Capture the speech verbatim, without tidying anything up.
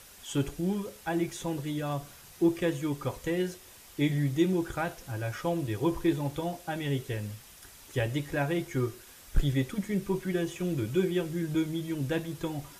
se trouve Alexandria Ocasio-Cortez, élue démocrate à la Chambre des représentants américaine, qui a déclaré que priver toute une population de deux virgule deux millions d'habitants